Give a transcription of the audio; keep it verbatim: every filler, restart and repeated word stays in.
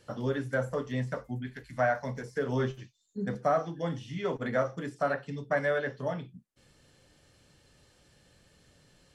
desta audiência pública que vai acontecer hoje. Deputado, bom dia, obrigado por estar aqui no painel eletrônico.